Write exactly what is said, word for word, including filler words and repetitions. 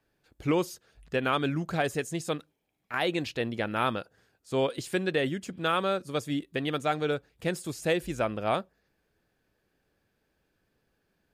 Plus, der Name Luca ist jetzt nicht so ein eigenständiger Name. So, ich finde, der YouTube-Name, sowas wie, wenn jemand sagen würde, kennst du Selfie Sandra?